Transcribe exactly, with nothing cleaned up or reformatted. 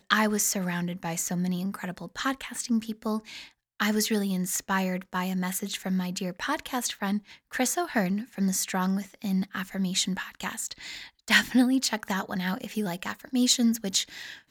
I was surrounded by so many incredible podcasting people. I was really inspired by a message from my dear podcast friend, Chris O'Hearn from the Strong Within Affirmation podcast. Definitely check that one out if you like affirmations, which